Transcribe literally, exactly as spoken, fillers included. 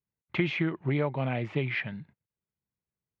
tissue reorganization